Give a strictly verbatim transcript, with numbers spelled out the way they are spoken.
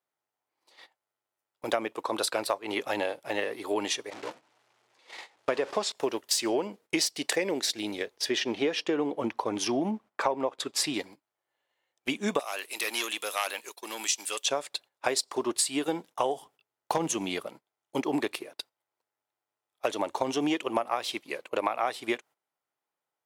Und damit bekommt das Ganze auch eine, eine ironische Wendung. Bei der Postproduktion ist die Trennungslinie zwischen Herstellung und Konsum kaum noch zu ziehen. Wie überall in der neoliberalen ökonomischen Wirtschaft heißt produzieren auch konsumieren und umgekehrt. Also man konsumiert und man archiviert oder man archiviert